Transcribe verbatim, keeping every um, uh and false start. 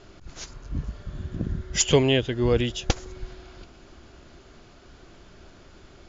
Что мне это говорить?